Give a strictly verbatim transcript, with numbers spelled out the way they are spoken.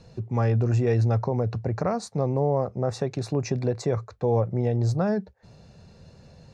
мои друзья и знакомые, это прекрасно, но на всякий случай для тех, кто меня не знает,